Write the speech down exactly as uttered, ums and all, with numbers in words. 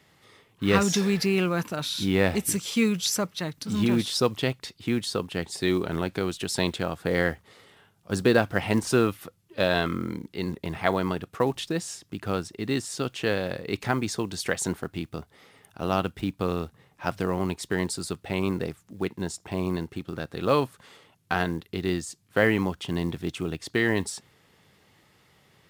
Yes. How do we deal with it? Yeah. It's a huge subject, isn't huge it? Huge subject, huge subject, Sue. And like I was just saying to you off air, I was a bit apprehensive um, in, in how I might approach this, because it is such a, it can be so distressing for people. A lot of people have their own experiences of pain. They've witnessed pain in people that they love, and it is very much an individual experience.